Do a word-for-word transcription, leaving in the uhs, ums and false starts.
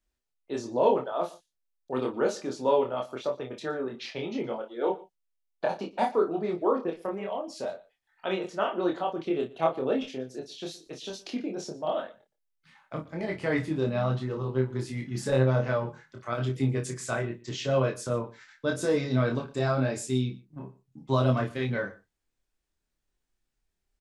is low enough, or the risk is low enough for something materially changing on you, that the effort will be worth it from the onset. I mean, it's not really complicated calculations. It's just it's just keeping this in mind. I'm going to carry through the analogy a little bit because you, you said about how the project team gets excited to show it. So let's say, you know, I look down and I see blood on my finger.